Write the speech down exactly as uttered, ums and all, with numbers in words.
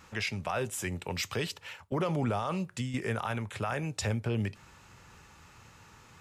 magischen Wald singt und spricht, oder Mulan, die in einem kleinen Tempel mit